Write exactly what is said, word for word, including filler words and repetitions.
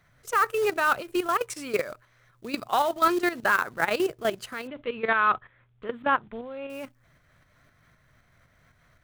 talking about if he likes you? We've all wondered that, right? Like, trying to figure out, does that boy